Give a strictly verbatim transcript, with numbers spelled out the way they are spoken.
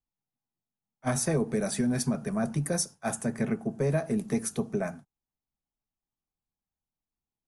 Hace operaciones matemáticas hasta que recupera el texto plano.